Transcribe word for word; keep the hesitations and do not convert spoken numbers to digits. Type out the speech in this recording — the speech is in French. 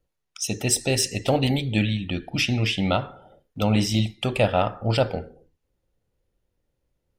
Cette espèce est endémique de l'île de Kushinoshima dans les îles Tokara au Japon.